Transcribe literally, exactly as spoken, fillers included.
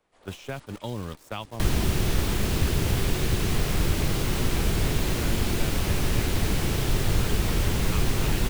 the chef and owner of South Army.